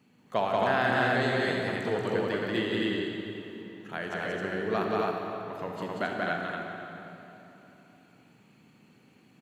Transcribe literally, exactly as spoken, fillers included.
ก่อนหน้านี้ก็ยังเห็นตัวปกติดีใครจะไปรู้ล่ะว่าเขาคิดแบบนั้น